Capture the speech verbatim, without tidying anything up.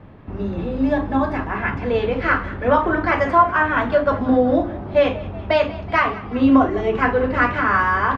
มีให้เลือกนอกจากอาหารทะเลด้วยค่ะไม่ว่าคุณลูกค้าจะชอบอาหารเกี่ยวกับหมูเห็ดเป็ดไก่มีหมดเลยค่ะคุณลูกค้าค่ะ